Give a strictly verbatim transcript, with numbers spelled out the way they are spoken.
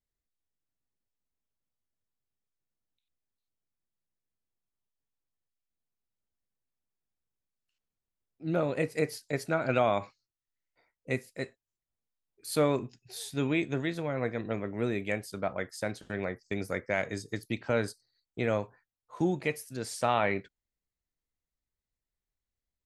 No, it's it's it's not at all. It's it so, so the we the reason why like I'm, I'm like really against about like censoring like things like that is it's because you know who gets to decide